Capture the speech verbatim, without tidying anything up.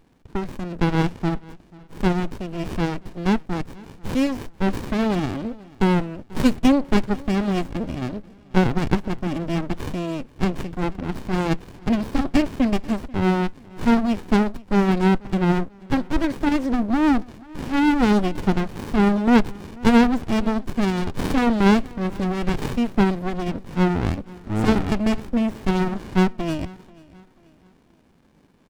person directed film T V show to Netflix. She's Australian. Um, she's in, like, her family is Indian, uh, like ethnically Indian, but she, and she grew up in Australia. And it was so interesting because uh, how we felt growing up, you know, on other sides of the world, paralleled each other so much. And I was able to show my experience in a way that she found really empowering. So it makes me feel happy